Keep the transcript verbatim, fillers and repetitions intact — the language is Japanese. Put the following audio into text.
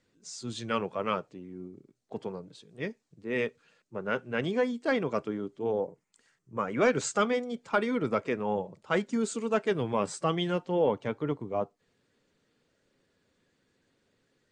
数字なのかなっていうことなんですよね。で、まあ、な何が言いたいのかというと、まあ、いわゆるスタメンに足りうるだけの、耐久するだけの、まあ、スタミナと脚力があって、